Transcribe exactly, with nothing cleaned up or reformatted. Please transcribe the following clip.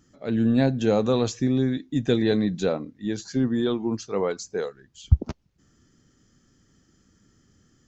Allunyat ja de l'estil italianitzant, hi escriví alguns treballs teòrics.